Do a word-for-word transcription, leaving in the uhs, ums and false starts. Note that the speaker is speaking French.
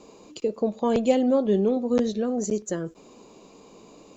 Le dialecte comprend également de nombreuses langues éteintes.